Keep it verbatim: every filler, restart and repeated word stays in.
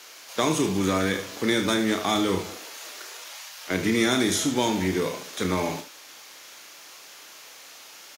တောင်းဆိုပူဇော်တဲ့ခုနှစ်တိုင်းများအားလုံးအဲဒီနေ့ကနေစုပေါင်းပြီးတော့ကျွန်တော်